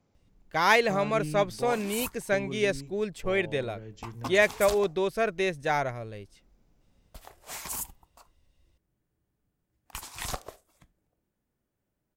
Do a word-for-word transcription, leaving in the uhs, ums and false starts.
काल्हि हमर सबसँ नीक सङ्गी स्कूल छोड़ि देलक किएक तँ ओ दोसर देश जा रहल अछि।